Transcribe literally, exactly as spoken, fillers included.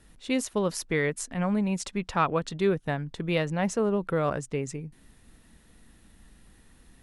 She is full of spirits and only needs to be taught what to do with them to be as nice a little girl as Daisy.